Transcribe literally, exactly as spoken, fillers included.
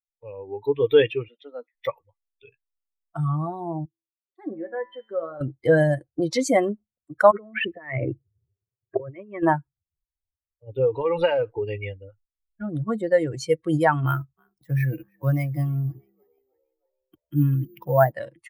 呃，我工作队就是正在找嘛，对。哦，那你觉得这个呃，你之前高中是在国内念的？哦，对，我高中在国内念的。那你会觉得有一些不一样吗？就是国内跟嗯国外的这